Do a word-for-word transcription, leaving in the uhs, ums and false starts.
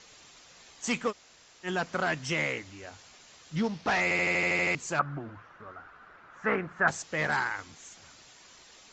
si contiene nella tragedia di un paese a bussola, senza speranza.